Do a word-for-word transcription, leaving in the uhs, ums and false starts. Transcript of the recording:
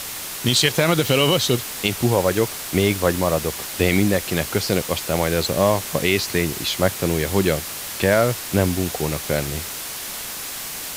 Nincs értelme, de felolvasod? Én puha vagyok, még vagy maradok. De én mindenkinek köszönök, aztán majd ez a alfa észlény is megtanulja, hogyan kell nem bunkónak lenni.